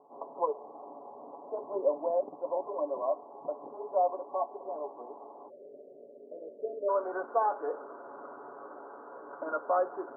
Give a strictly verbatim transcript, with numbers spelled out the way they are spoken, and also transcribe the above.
was simply a wedge to hold the window up, a screwdriver to pop the panel free, and a ten millimeter socket, and a five sixteenths